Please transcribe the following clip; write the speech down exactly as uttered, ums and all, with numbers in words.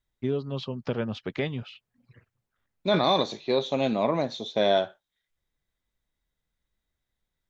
Ejidos no son terrenos pequeños. No, no, los ejidos son enormes, o sea,